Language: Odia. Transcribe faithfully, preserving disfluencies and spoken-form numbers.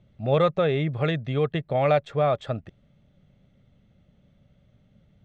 ମୋର ତ ଏଇଭଳି ଦିଓଟି କଅଁଳା ଛୁଆ ଅଛନ୍ତି ।